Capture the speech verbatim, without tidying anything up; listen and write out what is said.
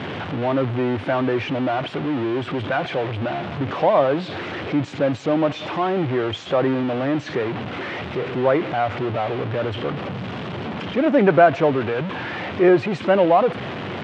one of the foundational maps that we used was Batchelder's map, because he'd spent so much time here studying the landscape right after the Battle of Gettysburg. The other thing that Batchelder did is he spent a lot of